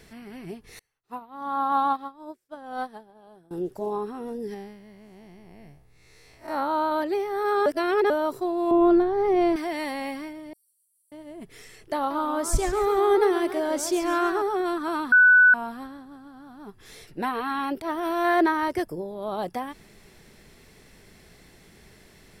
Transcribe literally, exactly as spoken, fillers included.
好风光哎，漂亮的红来，倒像那个香，满的那个果蛋。